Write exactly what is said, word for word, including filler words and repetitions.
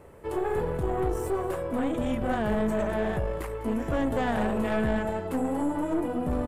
May iba na yung pandangan.